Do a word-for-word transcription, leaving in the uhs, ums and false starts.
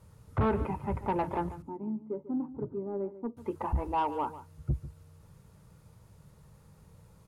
Porque afecta a la transparencia, son las propiedades ópticas del agua.